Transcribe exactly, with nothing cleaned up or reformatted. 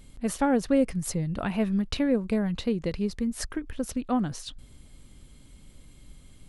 As far as we're concerned, I have a material guarantee that he has been scrupulously honest.